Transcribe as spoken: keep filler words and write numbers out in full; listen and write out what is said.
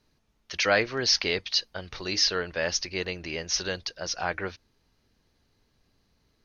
The driver escaped and police are investigating the incident as aggravated.